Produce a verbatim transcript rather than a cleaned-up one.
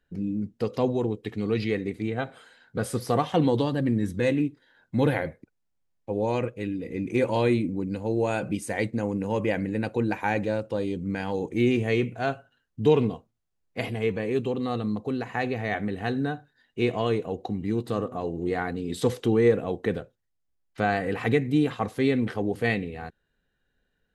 التطور والتكنولوجيا اللي فيها. بس بصراحة الموضوع ده بالنسبة لي مرعب. حوار الاي اي وان هو بيساعدنا وان هو بيعمل لنا كل حاجة. طيب ما هو ايه هيبقى دورنا؟ احنا هيبقى ايه دورنا لما كل حاجة هيعملها لنا اي اي او كمبيوتر او يعني سوفت وير او كده؟ فالحاجات دي حرفيا مخوفاني يعني.